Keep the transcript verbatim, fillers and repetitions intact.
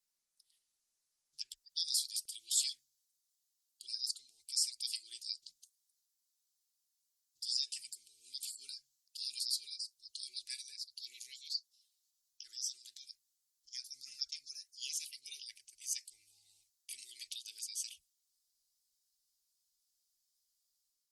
de su distribución, tú le das como que cierta figurita. Entonces ya tiene como una figura, todos los azules, o todos los verdes, o todos los rojos, que va a ser una cara. Y ya también una figura, y esa figura es la que te dice como qué movimientos debes hacer.